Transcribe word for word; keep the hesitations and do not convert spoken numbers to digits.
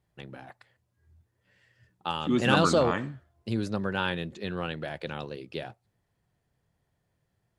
running back. Um, he was and number I also, nine? He was number nine in, in running back in our league. Yeah.